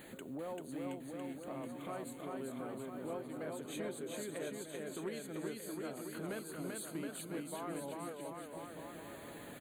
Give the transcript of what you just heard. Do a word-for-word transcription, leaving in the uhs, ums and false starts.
Wellesley, um, high school in uh, Wellesley, Massachusetts. And the reason the reason commencement speech was viral.